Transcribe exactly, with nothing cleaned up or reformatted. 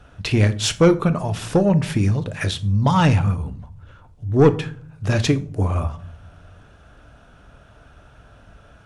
And he had spoken of Thornfield as my home. Would that it were!